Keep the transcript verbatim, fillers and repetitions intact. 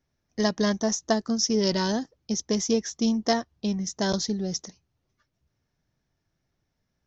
La planta está considerada especie extinta en estado silvestre.